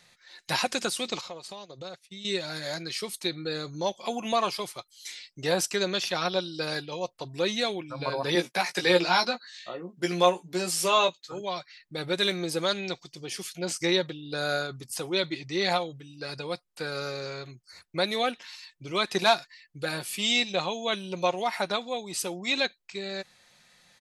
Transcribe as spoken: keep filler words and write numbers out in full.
ده حتى تسوية الخرسانة بقى في. أنا شفت م- موقع أول مرة أشوفها، جهاز كده ماشي على ال- اللي هو الطبلية ده واللي هي مروحية. تحت اللي هي القاعدة. ايوه. بالمر... بالظبط. هو ما بدل من زمان كنت بشوف الناس جاية بال... بتسويها بإيديها وبالأدوات آه، مانيوال. دلوقتي لا، بقى في اللي هو المروحة دوا ويسوي لك